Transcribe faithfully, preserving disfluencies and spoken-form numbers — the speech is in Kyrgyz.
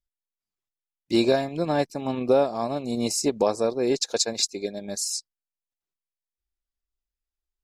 Бегайымдын айтымында, анын иниси базарда эч качан иштеген эмес.